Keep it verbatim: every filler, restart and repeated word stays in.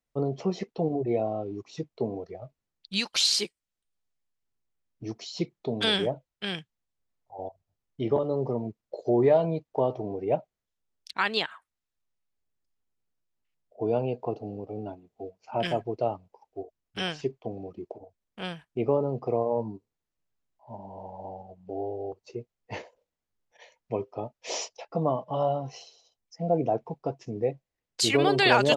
너는 초식 동물이야? 육식 동물이야? 육식. 육식 응, 동물이야? 응. 어, 이거는 그럼 고양이과 동물이야? 아니야. 고양이과 동물은 아니고, 응, 사자보다 안 크고, 응, 육식 동물이고, 응. 이거는 그럼, 어, 뭐지? 뭘까? 잠깐만, 아, 씨, 생각이 날 것 같은데? 이거는 질문들 아주 그러면,